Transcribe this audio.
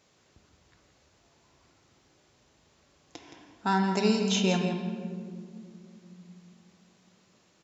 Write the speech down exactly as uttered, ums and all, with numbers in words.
андрей чем